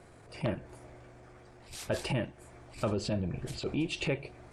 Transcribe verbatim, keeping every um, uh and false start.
tenth, a tenth of a centimeter. So each tick